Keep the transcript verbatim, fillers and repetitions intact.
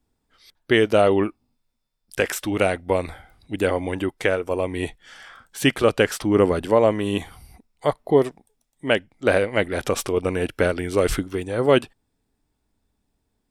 Például textúrákban, ugye ha mondjuk kell valami sziklatextúra, vagy valami, akkor meg, le, meg lehet azt oldani egy Perlin zajfüggvénnyel, vagy